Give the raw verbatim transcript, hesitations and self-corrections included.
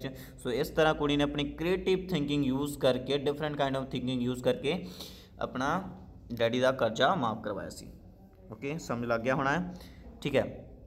सो so, इस तरह कुड़ी ने अपनी क्रिएटिव थिंकिंग यूज़ करके different kind of thinking use करके अपना डैडी का कर्जा माफ़ करवाया सी। ओके, समझ लग गया होना है, ठीक है।